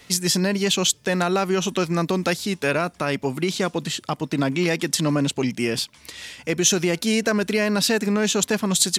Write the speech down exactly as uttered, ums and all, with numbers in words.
τις ενέργειες ώστε να λάβει όσο το δυνατόν ταχύτερα τα υποβρύχια από, τις, από την Αγγλία και τις Ηνωμένες Πολιτείες. Επεισοδιακή ήττα με τρία ένα σετ γνώρισε ο Στέφανος Τσιτσιπάς